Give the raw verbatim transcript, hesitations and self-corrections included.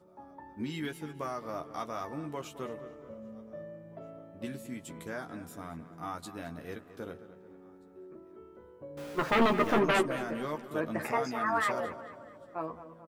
Mivesiz baga azabın boşdur. Dil süýçi kä insan ajy däne erikdir. Mesela bakın ben insan yanlışar.